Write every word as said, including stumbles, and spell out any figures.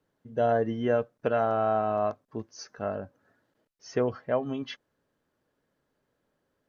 daria pra. Putz, cara. Se eu realmente.